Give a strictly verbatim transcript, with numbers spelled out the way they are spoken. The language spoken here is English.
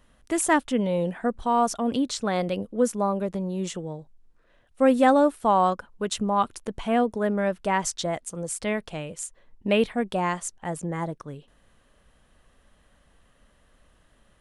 This afternoon her pause on each landing was longer than usual, for a yellow fog, which mocked the pale glimmer of gas jets on the staircase, made her gasp asthmatically.